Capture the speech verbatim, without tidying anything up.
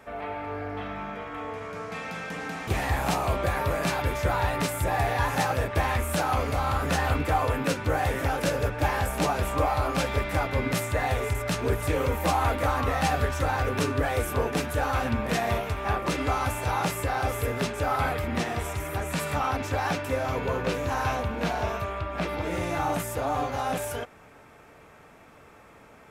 Can't hold back what I've been trying to say. I held it back so long that I'm going to break. Held to the past, what's wrong with a couple mistakes. We're too far gone to ever try to erase what we've done, babe. Have we lost ourselves to the darkness? Has this contract killed what we had left? Have we all sold ourselves?